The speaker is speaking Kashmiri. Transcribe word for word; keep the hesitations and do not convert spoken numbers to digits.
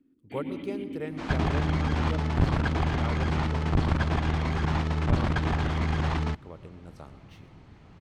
گۄڈٕنِکٮ۪ن ترٛٮ۪ن چکرن منٛز اکوٹن نژان چھِ۔